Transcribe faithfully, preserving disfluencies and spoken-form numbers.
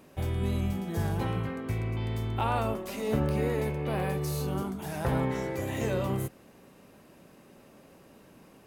I'll kick it back somehow.